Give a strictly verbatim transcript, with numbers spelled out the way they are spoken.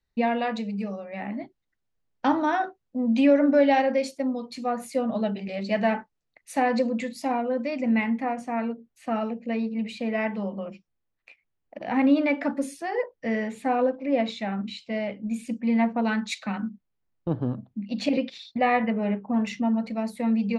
Milyarlarca video olur yani. Ama diyorum böyle arada işte motivasyon olabilir ya da sadece vücut sağlığı değil de mental sağlık sağlıkla ilgili bir şeyler de olur. Hani yine kapısı e, sağlıklı yaşam, işte disipline falan çıkan Hı hı. içerikler de böyle konuşma, motivasyon